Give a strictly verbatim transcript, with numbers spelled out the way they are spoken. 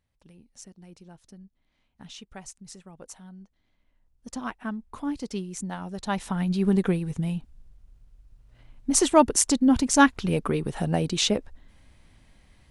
said Lady Lufton, as she pressed Missus Roberts' hand, "that I am quite at ease now that I find you will agree with me." Missus Roberts did not exactly agree with her ladyship.